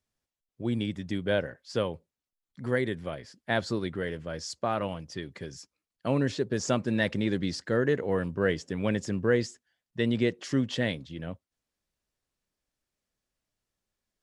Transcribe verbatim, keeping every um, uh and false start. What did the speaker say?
we need to do better. So great advice. Absolutely great advice. Spot on too, because ownership is something that can either be skirted or embraced. And when it's embraced, then you get true change, you know?